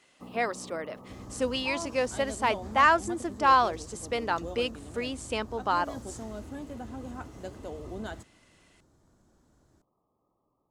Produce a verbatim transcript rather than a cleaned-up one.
Hair restorative. So we years ago set aside thousands of dollars to spend on big free sample bottles.